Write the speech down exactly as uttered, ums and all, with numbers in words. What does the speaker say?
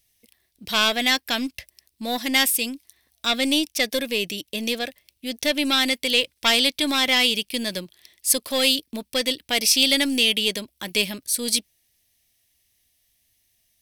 ഭാവന കംഠ്, മോഹന സിംഗ്, അവനി ചതുർവേദി എന്നിവർ യുദ്ധവിമാനത്തിലെ പൈലറ്റുമാരായിരിക്കുന്നതും സുഖോയ് മുപ്പതിൽ പരിശീലനം നേടിയതും അദ്ദേഹം സൂചിപ്പിച്ചു.